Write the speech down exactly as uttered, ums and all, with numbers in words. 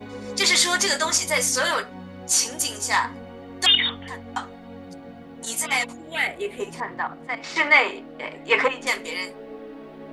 就是说这个东西在所有情景下都可以看到，你在户外也可以看到，在室内也也可以见别人